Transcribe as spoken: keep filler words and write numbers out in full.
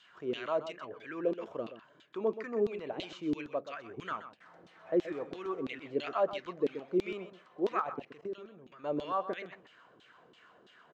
خيارات أو حلول أخرى تمكنه من العيش والبقاء هناك، حيث يقول إن الإجراءات ضد المقيمين وضعت الكثير منهم أمام مواقع